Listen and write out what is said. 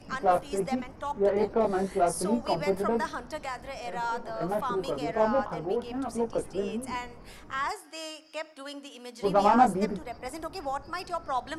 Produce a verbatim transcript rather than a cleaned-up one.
unfreeze them and talk to them. So we went from the hunter-gatherer era, the farming era, then we came to city-states, and as they kept doing the imagery, we asked them to represent, okay, what might your problem